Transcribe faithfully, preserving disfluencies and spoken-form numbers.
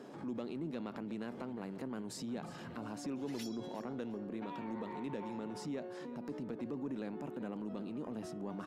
Lubang ini gak makan binatang, melainkan manusia. Alhasil gue membunuh orang dan memberi makan lubang ini daging manusia. Tapi tiba-tiba gue dilempar ke dalam lubang ini oleh sebuah